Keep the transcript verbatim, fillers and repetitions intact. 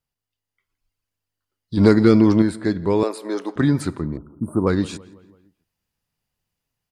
Иногда нужно искать баланс между принципами и человечеством.